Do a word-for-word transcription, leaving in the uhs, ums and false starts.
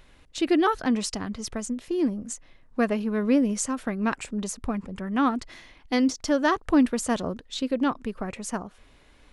She could not understand his present feelings, whether he were really suffering much from disappointment or not, and till that point were settled she could not be quite herself.